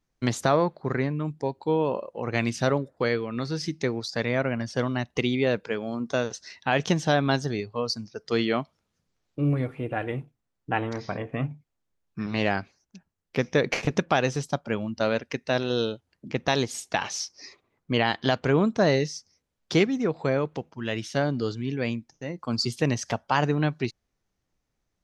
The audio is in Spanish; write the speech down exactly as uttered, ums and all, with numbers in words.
Me estaba ocurriendo un poco organizar un juego. No sé si te gustaría organizar una trivia de preguntas. A ver quién sabe más de videojuegos entre tú y yo. Muy ok, dale. Dale, me parece. Mira, ¿qué te, qué te parece esta pregunta? A ver, ¿qué tal, qué tal estás? Mira, la pregunta es, ¿qué videojuego popularizado en dos mil veinte consiste en escapar de una prisión